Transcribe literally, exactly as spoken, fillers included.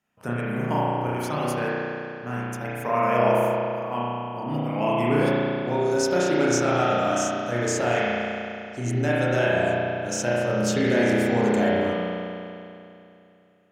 Don't get me wrong, but if someone said, mate, take Friday off, I'm, I'm not going to argue with it. Well, especially with Sam Allardyce, they were saying he's never there except for two days before the game.